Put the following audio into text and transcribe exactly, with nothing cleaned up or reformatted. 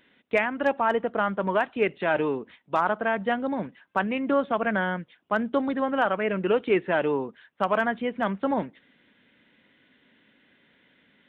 కేంద్ర పాలిత ప్రాంతముగా చేర్చారు. భారత రాజ్యాంగము పన్నెండో సవరణ పంతొమ్మిది వందల అరవై రెండులో చేశారు. సవరణ చేసిన అంశము